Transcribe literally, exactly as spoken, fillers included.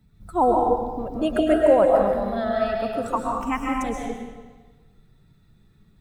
เขานี่ก็ไปโกรธเขาทำไมก็คือเขาแค่เข้าใจผิด